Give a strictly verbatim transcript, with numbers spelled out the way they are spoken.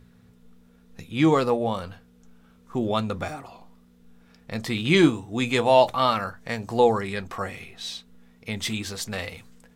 that you are the one who won the battle. And to you we give all honor and glory and praise. In Jesus' name.